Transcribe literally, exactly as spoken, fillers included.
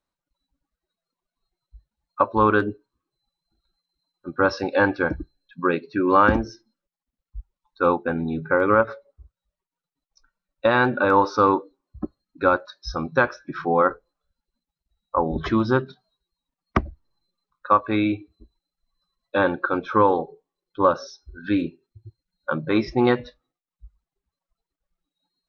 uploaded. I'm pressing enter to break two lines to open a new paragraph. And I also got some text before. I will choose it, copy, and Control plus V. I'm pasting it.